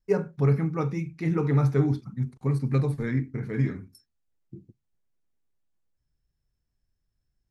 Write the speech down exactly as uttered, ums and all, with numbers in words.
Por ejemplo, a ti, ¿qué es lo que más te gusta? ¿Cuál es tu plato fe- preferido?